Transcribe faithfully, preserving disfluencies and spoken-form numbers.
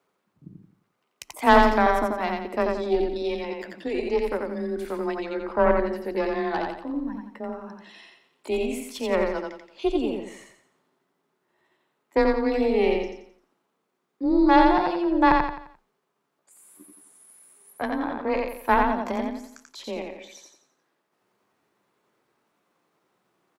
It's hard to call sometimes because you'll be in a completely different mood from when you recorded this video and you're like, oh my god, these chairs look hideous. They're really, I'm not even that, I'm not a great fan of them chairs.